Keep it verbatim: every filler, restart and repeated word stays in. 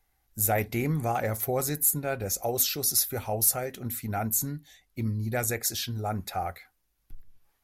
Seitdem war er Vorsitzender des Ausschusses für Haushalt und Finanzen im Niedersächsischen Landtag.